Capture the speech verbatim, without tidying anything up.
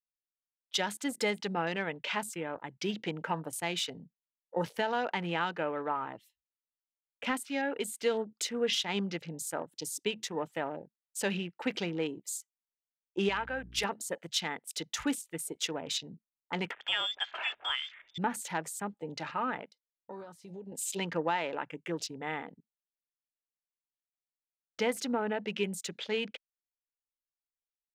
Just as Desdemona and Cassio are deep in conversation, Othello and Iago arrive. Cassio is still too ashamed of himself to speak to Othello, so he quickly leaves. Iago jumps at the chance to twist the situation and expels the he must have something to hide, or else he wouldn't slink away like a guilty man. Desdemona begins to plead